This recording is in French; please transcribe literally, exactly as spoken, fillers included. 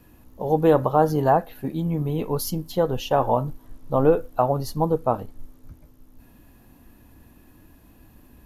Robert Brasillach fut inhumé au cimetière de Charonne, dans le arrondissement de Paris.